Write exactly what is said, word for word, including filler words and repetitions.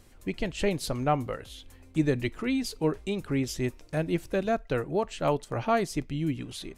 we can change some numbers, either decrease or increase it, and if the latter, watch out for high C P U usage.